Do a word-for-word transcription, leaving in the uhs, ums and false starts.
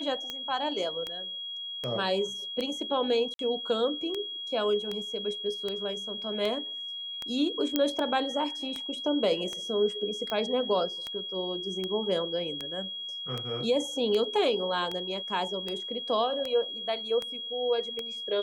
projetos em paralelo, né? Tá. Mas principalmente o camping, que é onde eu recebo as pessoas lá em São Tomé, e os meus trabalhos artísticos também. Esses são os principais negócios que eu estou desenvolvendo ainda, né? Uhum. E assim, eu tenho lá na minha casa o meu escritório e, eu, e dali eu fico administrando